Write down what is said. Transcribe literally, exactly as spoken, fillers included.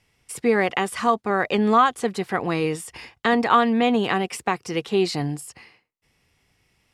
Spirit as helper in lots of different ways and on many unexpected occasions.